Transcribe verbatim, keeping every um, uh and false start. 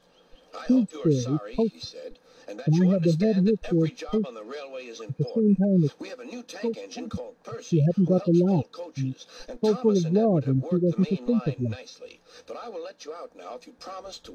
I hope you're sorry, he said, and that you understand that every job on the railway is important. We have a new tank engine called Percy, who helps build coaches, and Thomas and Edward have worked the main line nicely. But I will let you out now if you promise to